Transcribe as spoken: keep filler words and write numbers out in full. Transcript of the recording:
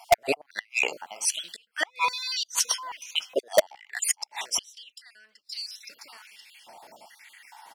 everyone. It's going to be great. It's great. So stay tuned. Stay tuned.